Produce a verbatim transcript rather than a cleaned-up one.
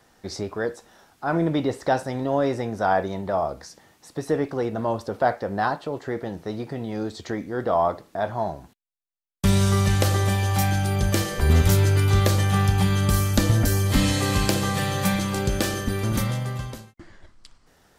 Secrets, I'm going to be discussing noise anxiety in dogs, specifically the most effective natural treatments that you can use to treat your dog at home.